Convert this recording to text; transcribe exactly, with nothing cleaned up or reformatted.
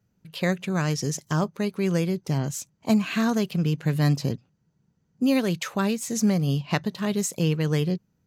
characterizes outbreak-related deaths and how they can be prevented. Nearly twice as many hepatitis A-related